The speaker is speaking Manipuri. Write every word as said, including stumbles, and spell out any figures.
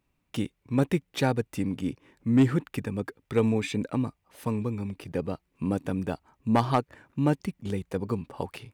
ꯀꯤ ꯃꯇꯤꯛ ꯆꯥꯕ ꯇꯤꯝꯒꯤ ꯃꯤꯍꯨꯠꯀꯤꯗꯃꯛ ꯄ꯭ꯔꯃꯣꯁꯟ ꯑꯃ ꯐꯪꯕ ꯉꯝꯈꯤꯗꯕ ꯃꯇꯝꯗ ꯃꯍꯥꯛ ꯃꯇꯤꯛ ꯂꯩꯇꯕꯒꯨꯝ ꯐꯥꯎꯈꯤ ꯫